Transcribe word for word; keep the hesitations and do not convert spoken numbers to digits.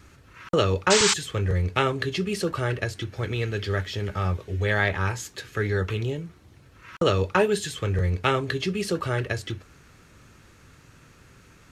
Hello, I was just wondering, um, could you be so kind as to point me in the direction of where I asked for your opinion? Hello, I was just wondering, um, could you be so kind as to